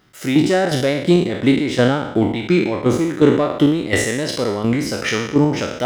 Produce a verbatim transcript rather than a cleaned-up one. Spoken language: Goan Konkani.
Freecharge banking ऍप्लिकेशनाक O T P autofill करपाक तुमी एस एम एस परवानगी सक्षम करूंक शकतात